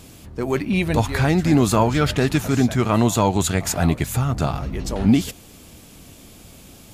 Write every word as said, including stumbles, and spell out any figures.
Doch kein Dinosaurier stellte für den Tyrannosaurus Rex eine Gefahr dar. Nicht